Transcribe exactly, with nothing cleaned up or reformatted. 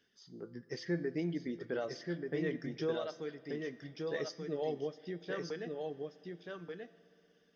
Aslında de- eskiden dediğin gibiydi biraz. Eskiden dediğin Bence gibiydi güncel olarak biraz. öyle değil. Bence güncel Mesela olarak eskiden öyle o değil. Wolf Team Mesela falan eskiden böyle o Wolf Team falan böyle